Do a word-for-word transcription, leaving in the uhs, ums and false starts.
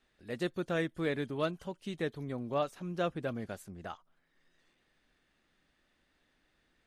레제프 타이프 에르도안 터키 대통령과 삼자 회담을 갖습니다.